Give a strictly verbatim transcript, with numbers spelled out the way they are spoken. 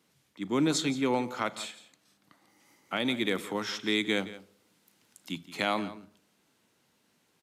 Die Bundesregierung hat einige der Vorschläge, die Kern